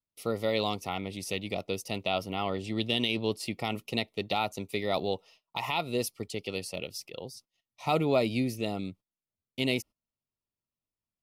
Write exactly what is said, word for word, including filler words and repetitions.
for a very long time. As you said, you got those ten thousand hours. You were then able to kind of connect the dots and figure out, well, I have this particular set of skills. How do I use them in a